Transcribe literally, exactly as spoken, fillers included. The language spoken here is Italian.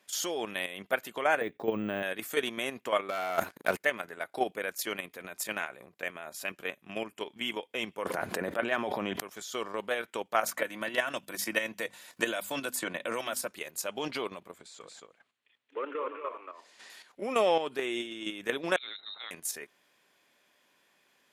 persone, in particolare con riferimento alla, al tema della cooperazione internazionale, un tema sempre molto vivo e importante. Ne parliamo con il professor Roberto Pasca di Magliano, presidente della Fondazione Roma Sapienza. Buongiorno professore. Buongiorno. Uno dei, del, una